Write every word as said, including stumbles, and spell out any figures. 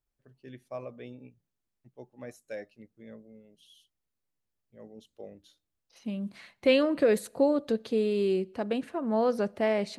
porque ele fala bem um pouco mais técnico em alguns, em alguns pontos. Sim. Tem um que eu escuto que tá bem famoso até,